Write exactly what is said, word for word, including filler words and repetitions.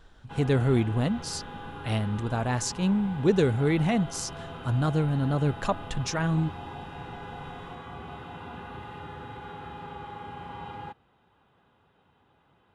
Hither hurried whence, and without asking, whither hurried hence, another and another cup to drown.